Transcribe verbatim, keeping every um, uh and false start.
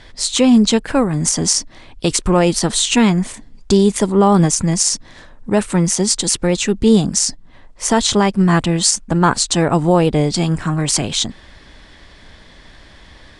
strange occurrences, exploits of strength, deeds of lawlessness, references to spiritual beings. Such like matters the master avoided in conversation.